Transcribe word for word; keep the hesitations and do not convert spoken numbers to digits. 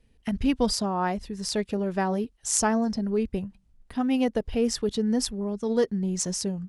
And people saw I through the circular valley, silent and weeping, coming at the pace which in this world the litanies assume.